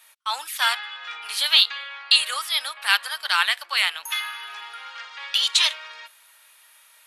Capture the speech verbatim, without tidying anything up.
అవును సార్, నిజమే. ఈ రోజు నేను ప్రార్థనకు రాలేకపోయాను. టీచర్